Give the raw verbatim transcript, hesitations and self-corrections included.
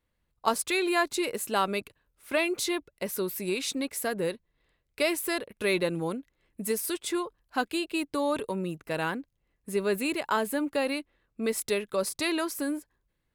Australia چہِ Islamic friendship ایسوسی ایشنٕکۍ صدر کیسر ٹریڈن ووٚن زِ سُہ چھُ حقیقی طور اُمید کران زِ وزیر اعظم کرِ مسٹر کوسٹیلو سٕنٛز